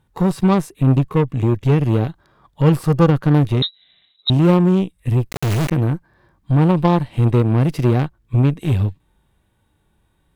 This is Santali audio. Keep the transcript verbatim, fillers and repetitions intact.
ᱠᱚᱥᱢᱟᱥ ᱤᱱᱰᱤᱠᱚᱯ ᱞᱤᱭᱩᱴᱤᱭᱟᱨ ᱨᱮᱭᱟᱜ ᱚᱞ ᱥᱚᱫᱚᱨ ᱟᱠᱟᱱᱟ ᱡᱮ ᱞᱤᱭᱟᱢᱤ ᱨᱤᱠ ᱛᱟᱦᱮᱸ ᱠᱟᱱᱟ ᱢᱟᱞᱟᱵᱟᱨ ᱦᱮᱸᱫᱮ ᱢᱟᱹᱨᱤᱪ ᱨᱮᱭᱟᱜ ᱢᱤᱫ ᱮᱦᱚᱵ ᱾